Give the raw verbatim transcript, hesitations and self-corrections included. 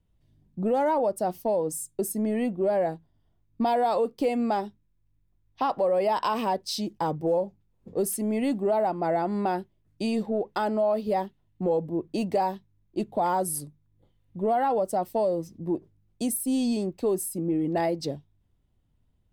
Gurara Waterfalls, Osimiri Gurara, mara oke mma. Ha kpọrọ ya aha chi abụọ. Osimiri Gurara mara mma ịhụ anụ ọhịa ma ọ bụ ịga ịkụ azụ. Gurara Waterfalls bụ isi iyi nke osimiri Niger.